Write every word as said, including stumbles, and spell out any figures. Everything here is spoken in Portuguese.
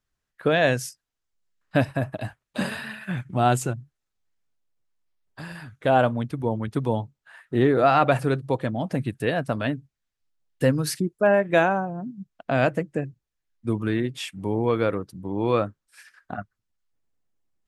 Conhece? Massa. Cara, muito bom, muito bom. E a abertura do Pokémon tem que ter, né, também. Temos que pegar. É, tem que ter. Do Bleach. Boa, garoto. Boa. Ah,